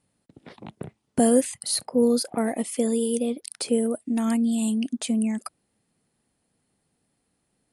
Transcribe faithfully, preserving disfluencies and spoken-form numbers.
Both schools are affiliated to Nanyang Junior College.